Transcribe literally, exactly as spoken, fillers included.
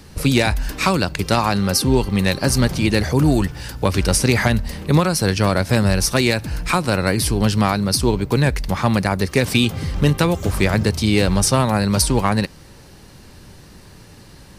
حول قطاع المسوغ من الأزمة إلى الحلول. وفي تصريح لمراسل جوهر أف إم هارس غير، حذر رئيس مجمع المسوغ بكونكت محمد عبد الكافي من توقف عدة مصانع المسوغ عن